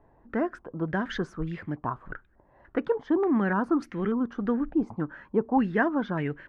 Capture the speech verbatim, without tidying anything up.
текст, додавши своїх метафор. Таким чином ми разом створили чудову пісню, яку, я вважаю,